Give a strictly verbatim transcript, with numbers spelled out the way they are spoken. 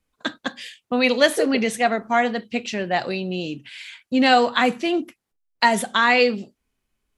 When we listen, we discover part of the picture that we need. You know, I think as I've